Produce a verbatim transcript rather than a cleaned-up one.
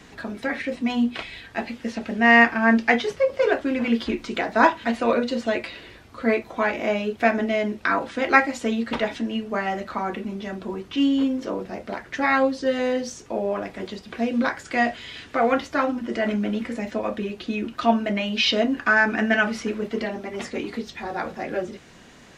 come thrift with me. I picked this up in there and I just think they look really really cute together. I thought it would just like create quite a feminine outfit. Like I say, you could definitely wear the cardigan jumper with jeans or with like black trousers or like a, just a plain black skirt, but I want to style them with the denim mini because I thought it'd be a cute combination. Um, and then obviously with the denim mini skirt you could just pair that with like loads of